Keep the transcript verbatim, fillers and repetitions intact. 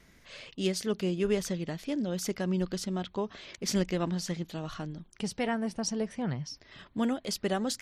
Y es lo que yo voy a seguir haciendo. Ese camino que se marcó es en el que vamos a seguir trabajando. ¿Qué esperan de estas elecciones? Bueno, esperamos